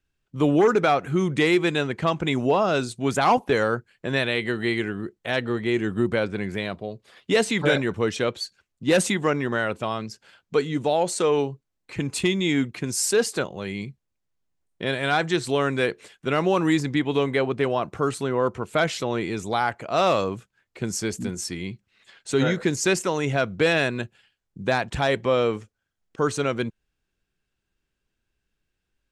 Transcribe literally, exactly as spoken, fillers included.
the word about who David and the company was, was out there in that aggregator, aggregator group as an example. Yes, you've Correct. done your push-ups. Yes, you've run your marathons, but you've also continued consistently. And, and I've just learned that the number one reason people don't get what they want personally or professionally is lack of consistency. So Correct. you consistently have been that type of person of